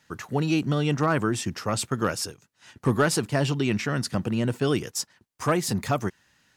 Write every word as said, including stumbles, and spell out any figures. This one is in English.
for twenty-eight million drivers who trust Progressive. Progressive Casualty Insurance Company and Affiliates. Price and coverage.